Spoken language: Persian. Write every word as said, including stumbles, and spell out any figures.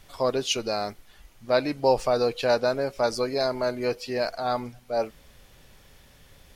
خارج شده‌اند، ولی با فدا کردن فضای عملیاتی امن بر